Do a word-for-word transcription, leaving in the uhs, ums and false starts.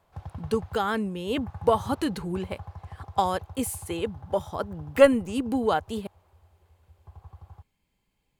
دکان میں بہت دھول ہے اور اس سے بہت گندی بو آتی ہے۔